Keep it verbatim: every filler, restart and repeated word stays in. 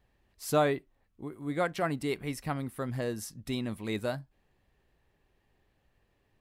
So we got Johnny Depp. He's coming from his den of leather.